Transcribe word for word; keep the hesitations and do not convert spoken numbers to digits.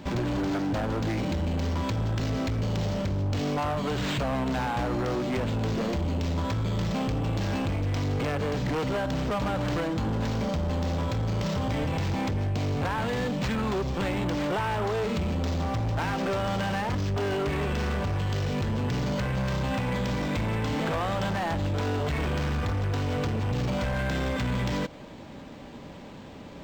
Listen to the melody of the song I wrote yesterday. Get a good letter from my friend, fly into a plane to fly away. I'm going to Nashville, going to Nashville.